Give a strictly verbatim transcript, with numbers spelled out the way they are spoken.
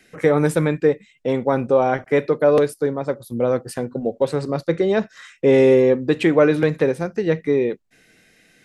Porque honestamente, en cuanto a qué he tocado, estoy más acostumbrado a que sean como cosas más pequeñas. Eh, de hecho, igual es lo interesante, ya que